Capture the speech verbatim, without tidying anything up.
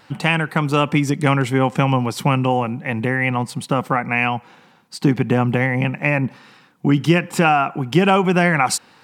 Tanner comes up. He's at Guntersville filming with Swindle and, and Darian on some stuff right now. Stupid, dumb Darian. And we get uh, we get over there, and I